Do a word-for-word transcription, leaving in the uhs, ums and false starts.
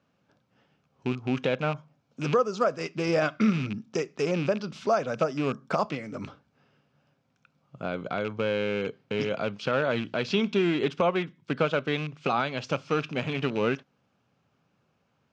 Who who's dead now? The brother's right. They they uh, they they invented flight. I thought you were copying them. I I've uh, uh, I'm sorry. I, I seem to. It's probably because I've been flying as the first man in the world.